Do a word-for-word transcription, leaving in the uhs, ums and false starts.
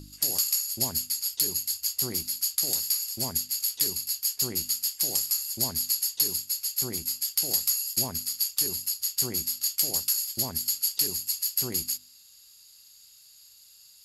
four, one, two, three, four, one, two, three, four, one, two, three, four, one, two, three, four, one, two, three.